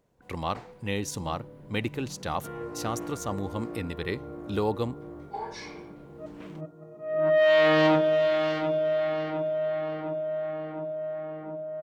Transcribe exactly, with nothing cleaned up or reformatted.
ഡോക്ടർമാർ, നഴ്സുമാർ, medical staff, ശാസ്ത്രസമൂഹം എന്നിവരെ ലോകം